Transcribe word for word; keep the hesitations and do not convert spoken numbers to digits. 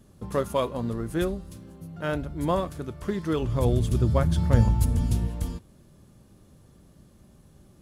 the profile on the reveal, and mark the pre-drilled holes with a wax crayon.